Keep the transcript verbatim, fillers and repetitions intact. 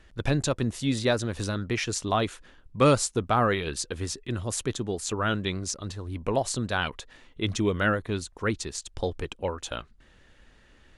The pent-up enthusiasm of his ambitious life burst the barriers of his inhospitable surroundings until he blossomed out into America's greatest pulpit orator.